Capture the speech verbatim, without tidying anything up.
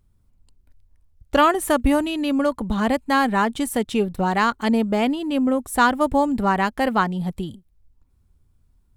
ત્રણ સભ્યોની નિમણૂક ભારતના રાજ્ય સચિવ દ્વારા અને બેની નિમણૂક સાર્વભૌમ દ્વારા કરવાની હતી.